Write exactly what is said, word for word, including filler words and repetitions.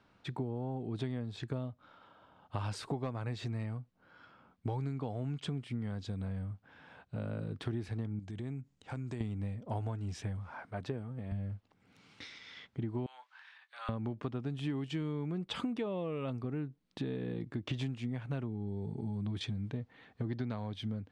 지고 오정현 씨가 아 수고가 많으시네요. 먹는 거 엄청 중요하잖아요. 어, 조리사님들은 현대인의 어머니세요. 아, 맞아요. 예. 그리고 어, 무엇보다도 요즘은 청결한 거를 이제 그 기준 중에 하나로 놓으시는데 여기도 나오지만